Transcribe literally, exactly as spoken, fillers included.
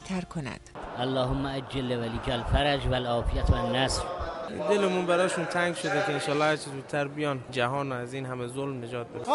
تر کند. اللهم اجل لولیک الفرج و العافیت و النصر. دلمون براشون تنگ شده که انشالله هر چه زودتر بیان جهان از این همه ظلم نجات بده.